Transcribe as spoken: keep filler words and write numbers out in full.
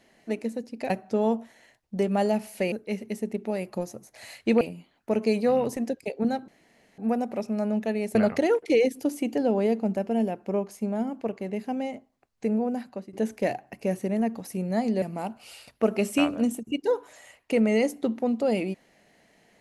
de que esa chica actuó de mala fe, e- ese tipo de cosas. Y bueno, porque yo Ujú, siento que una buena persona nunca haría eso. Bueno, claro. creo que esto sí te lo voy a contar para la próxima, porque déjame, tengo unas cositas que, que hacer en la cocina y le llamar, porque sí, Dale. necesito que me des tu punto de vista.